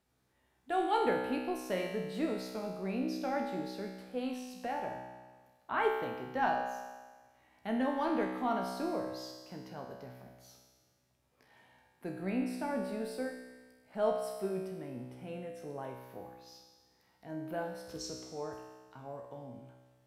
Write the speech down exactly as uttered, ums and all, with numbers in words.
No wonder people say the juice from a Green Star juicer tastes better. I think it does. And no wonder connoisseurs can tell the difference. The Green Star juicer helps food to maintain its life force and thus to support our own.